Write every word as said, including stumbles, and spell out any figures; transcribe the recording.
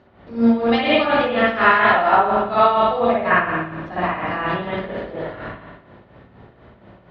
ไม่ได้ความจริงนะคะแต่ว่าก็พูดไปตามสถานการณ์ที่มันเกิดขึ้นค่ะ